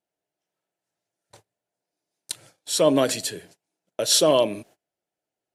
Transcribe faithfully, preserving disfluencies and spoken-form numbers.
Psalm ninety-two, a psalm